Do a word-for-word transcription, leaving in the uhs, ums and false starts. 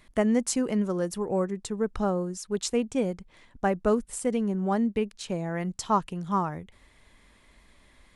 Then the two invalids were ordered to repose, which they did, by both sitting in one big chair and talking hard.